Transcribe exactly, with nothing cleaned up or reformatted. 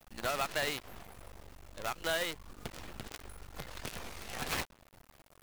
Gì đó bắn đi. Mày bắn đi.